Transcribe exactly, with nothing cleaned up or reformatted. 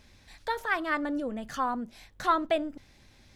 ก็ไฟล์งานมันอยู่ในคอมคอมเป็น